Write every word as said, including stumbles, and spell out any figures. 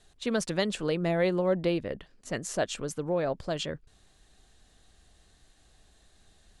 She must eventually marry Lord David, since such was the royal pleasure.